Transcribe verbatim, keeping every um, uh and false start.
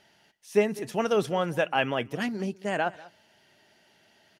since. It's one of those ones that I'm like, did I make that up?